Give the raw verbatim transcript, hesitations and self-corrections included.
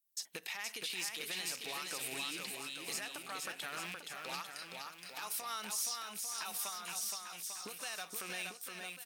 The package he's given is a block of weed. Is that the proper term? Block? Alphonse, Alphonse, Alphonse, look that up for me.